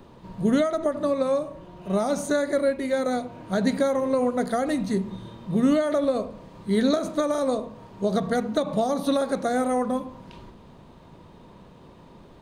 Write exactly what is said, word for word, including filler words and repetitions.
గుడివాడపట్నంలో రాజశేఖర రెడ్డి గారు అధికారంలో ఉన్న కానించి గుడివాడలో ఇళ్ల స్థలాలు ఒక పెద్ద పార్సులాగా తయారవడం,